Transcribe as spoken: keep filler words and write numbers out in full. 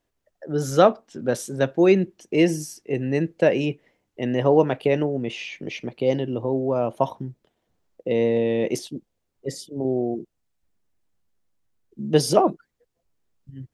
بالظبط. بس the point is ان انت ايه، ان هو مكانه مش مش مكان اللي هو فخم. آه اسم اسمه. بالظبط.